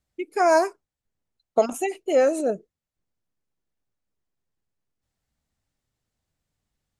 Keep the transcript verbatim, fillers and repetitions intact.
Ficar, com certeza.